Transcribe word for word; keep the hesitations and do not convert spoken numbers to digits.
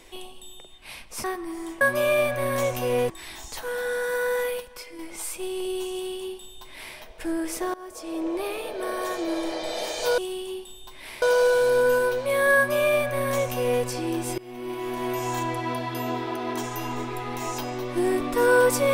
부서진 내 맘은 운명의 날개짓을 흩어진